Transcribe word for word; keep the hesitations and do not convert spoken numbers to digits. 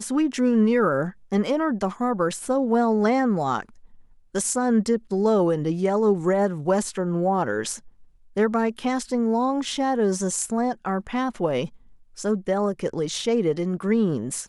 As we drew nearer and entered the harbor so well landlocked, the sun dipped low into yellow-red western waters, thereby casting long shadows aslant our pathway, so delicately shaded in greens.